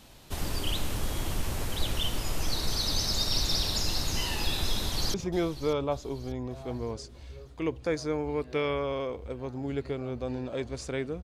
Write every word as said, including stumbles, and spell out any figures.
Dus ik denk dat de laatste overwinning in november was. Klopt, thuis hebben we wat, uh, wat moeilijker dan in uitwedstrijden.